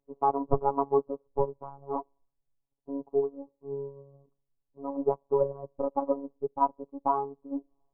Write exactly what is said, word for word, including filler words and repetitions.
di fare un programma molto spontaneo in cui i, non gli attori, ma i protagonisti partecipanti